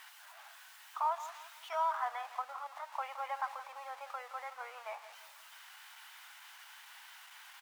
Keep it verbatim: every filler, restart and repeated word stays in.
কচ কিয় অহা নাই অনুসন্ধান কৰিবলৈ কাকতি মিনতি কৰিবলৈ ধৰিলে।